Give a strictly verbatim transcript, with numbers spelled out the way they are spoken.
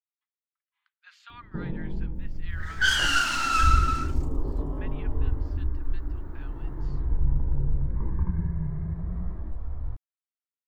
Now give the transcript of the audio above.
The songwriters of this era, many of them sentimental ballads.